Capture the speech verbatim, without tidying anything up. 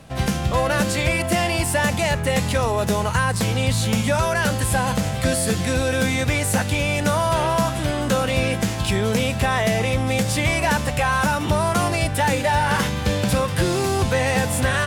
同じ手に下げて今日はどの味にしようなんてさ、くすぐる指先の温度に急に帰り道が宝物みたいだ。特別な